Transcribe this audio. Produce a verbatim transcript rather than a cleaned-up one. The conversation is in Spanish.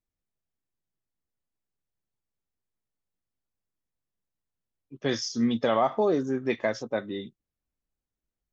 Pues mi trabajo es desde casa también.